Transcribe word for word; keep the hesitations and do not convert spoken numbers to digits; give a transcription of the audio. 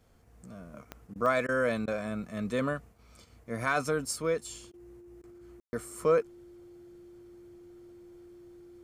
uh, brighter and, and, and dimmer. Your hazard switch, your foot